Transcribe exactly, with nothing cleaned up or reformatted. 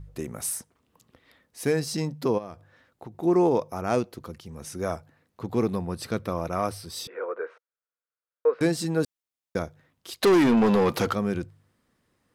ています。洗心とは心を洗うと書きますが、心の持ち方を表す指標です。洗心のが気というものを高める